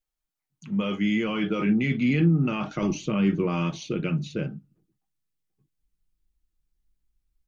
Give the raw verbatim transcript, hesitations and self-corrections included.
Mae fi oedd yr unig un a chawsai flas y gansen.